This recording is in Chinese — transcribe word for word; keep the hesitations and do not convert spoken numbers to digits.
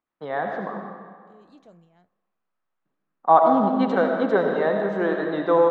年是吗？呃，一整年。哦，一一整一整年就是你都